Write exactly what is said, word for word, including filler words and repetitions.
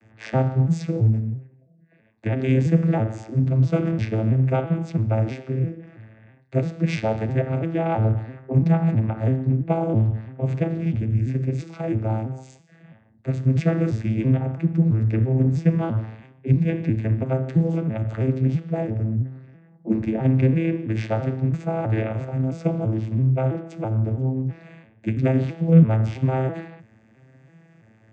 Schattenzonen. Der Leseplatz unterm Sonnenschirm im Garten zum Beispiel. Das beschattete Areal unter einem alten Baum auf der Liegewiese des Freibads. Das mit Jalousien abgedunkelte Wohnzimmer, in dem die Temperaturen erträglich bleiben, und die angenehm beschatteten Pfade auf einer sommerlichen Waldwanderung, die gleichwohl manchmal